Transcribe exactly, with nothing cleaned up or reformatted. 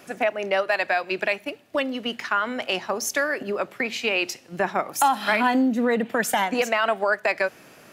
The family know that about me, but I think when you become a hoster, you appreciate the host, right? A hundred percent. The amount of work that goes